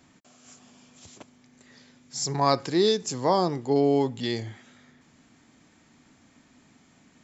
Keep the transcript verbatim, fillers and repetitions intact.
смотреть ван гоги